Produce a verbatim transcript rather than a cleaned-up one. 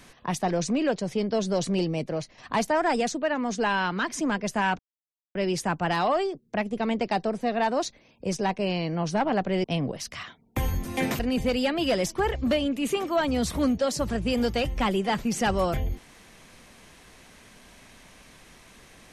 hasta los mil ochocientos a dos mil metros. A esta hora ya superamos la máxima que está prevista para hoy, prácticamente catorce grados es la que nos daba la predicción en Huesca. Carnicería Miguel Square, veinticinco años juntos ofreciéndote calidad y sabor.